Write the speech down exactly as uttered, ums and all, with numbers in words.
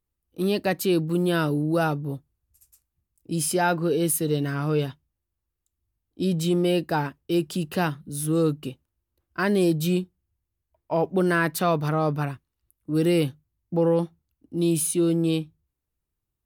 ihe kacha ebunye a ugbu a bụ isi agụ esere n'ahụ ya. Iji mee ka ekike a zuo oke, a na-eji ọkpụ na-acha ọbara ọbara were kpụrụ n'isi onye